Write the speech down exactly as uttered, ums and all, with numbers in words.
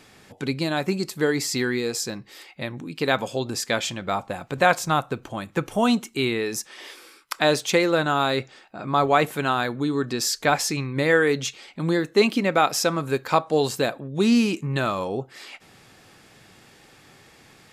But again, I think it's very serious, and, and we could have a whole discussion about that. But that's not the point. The point is, as Chayla and I, uh, my wife and I, we were discussing marriage, and we were thinking about some of the couples that we know.